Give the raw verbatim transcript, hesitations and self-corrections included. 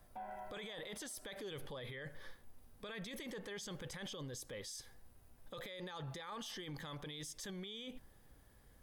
But again, it's a speculative play here, but I do think that there's some potential in this space. Okay, now downstream companies, to me,